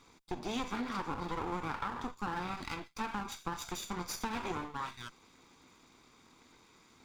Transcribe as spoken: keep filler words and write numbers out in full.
De dieven hawwe onder oare autokollen en tabaksmaskers fan it stadion meinommen.